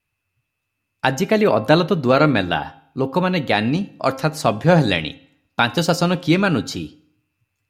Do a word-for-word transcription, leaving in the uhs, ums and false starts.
ଆଜିକାଲି ଅଦାଲତ ଦୁଆର ମେଲା, ଲୋକମାନେ ଜ୍ଞାନୀ ଅର୍ଥାତ୍ ସଭ୍ୟ ହେଲେଣି, ପାଞ୍ଚ ଶାସନ କିଏ ମାନୁଛି?